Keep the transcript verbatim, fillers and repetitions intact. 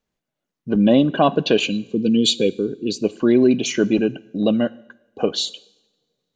The main competition for the newspaper is the freely distributed Limerick Post.